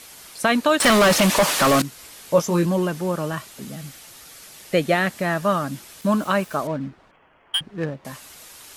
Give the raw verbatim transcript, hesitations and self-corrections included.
Sain toisenlaisen kohtalon, osui mulle vuoro lähtijän. Te jääkää vaan, mun aika on. Yötä.